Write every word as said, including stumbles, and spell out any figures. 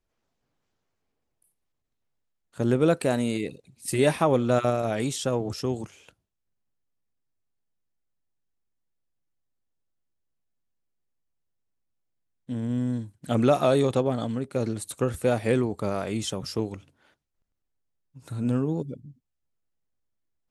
خلي بالك يعني سياحة ولا عيشة وشغل؟ امم أم لا، ايوه طبعا امريكا الاستقرار فيها حلو كعيشة وشغل. نروح.